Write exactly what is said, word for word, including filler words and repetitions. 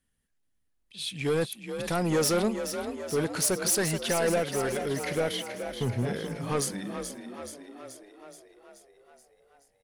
Yönet, bir tane yazarın böyle kısa kısa hikayeler, böyle öyküler e, haz,